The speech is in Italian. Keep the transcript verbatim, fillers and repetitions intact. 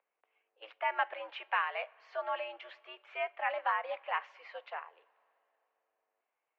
Il tema principale sono le ingiustizie tra le varie classi sociali.